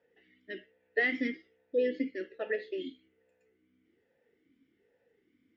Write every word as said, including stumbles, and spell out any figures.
A business music publishing.